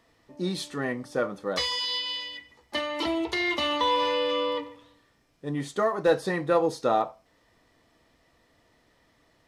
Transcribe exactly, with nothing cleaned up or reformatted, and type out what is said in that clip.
E string, seventh fret. Then you start with that same double stop,